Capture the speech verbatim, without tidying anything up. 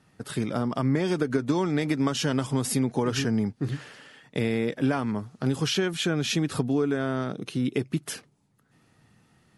התחיל, המרד הגדול נגד מה שאנחנו עשינו כל השנים. למה? אני חושב שאנשים התחברו אליה כי היא אפית,